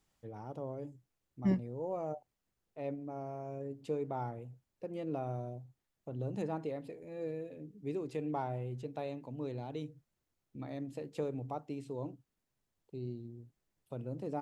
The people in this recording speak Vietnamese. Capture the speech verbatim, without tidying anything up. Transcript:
Thì lá thôi. Mà Ừ. nếu ờ, em ờ, chơi bài, tất nhiên là phần lớn thời gian thì em sẽ, ví dụ trên bài trên tay em có mười lá đi, mà em sẽ chơi một party xuống, thì phần lớn thời gian